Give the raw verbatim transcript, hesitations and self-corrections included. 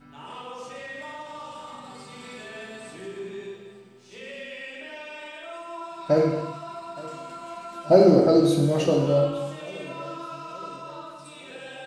حلو حلو حلو بسم الله ما شاء الله.